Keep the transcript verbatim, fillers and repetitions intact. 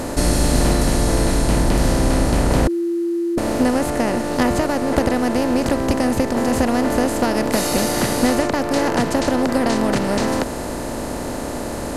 नमस्कार, आजच्या बातमीपत्रामध्ये मी तृप्ती कंसे तुमच्या सर्वांचं स्वागत करते. नजर टाकूया आजच्या प्रमुख घडामोडींवर.